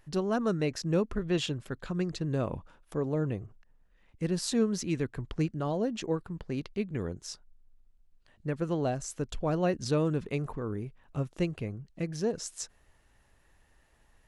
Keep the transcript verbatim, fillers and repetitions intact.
Dilemma makes no provision for coming to know, for learning. It assumes either complete knowledge or complete ignorance. Nevertheless, the twilight zone of inquiry, of thinking, exists.